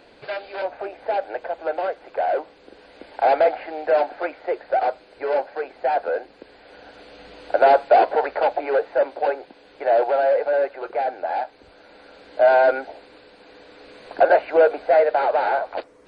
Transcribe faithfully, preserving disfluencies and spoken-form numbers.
I had you on Free seven a couple of nights ago, and I mentioned on Free six that I, you're on Free seven, and I'd, I'll probably copy you at some point, you know, when I, if I heard you again there. Um, unless you heard me saying about that.